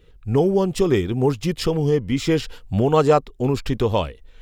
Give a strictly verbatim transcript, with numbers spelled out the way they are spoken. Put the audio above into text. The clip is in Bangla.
নৌ অঞ্চলের মসজিদসমূহে বিশেষ মোনাজাত অনুষ্ঠিত হয়